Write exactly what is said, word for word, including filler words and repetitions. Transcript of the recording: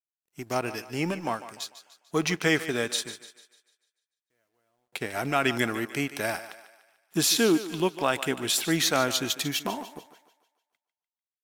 He bought it at Neiman Marcus. What'd you pay for that suit? Okay, I'm not even going to repeat that. The suit looked like it was three sizes too small.